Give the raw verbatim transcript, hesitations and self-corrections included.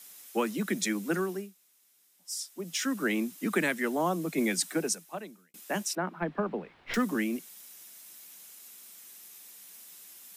Well, you can do literally. With TruGreen, you can have your lawn looking as good as a putting green. That's not hyperbole. TruGreen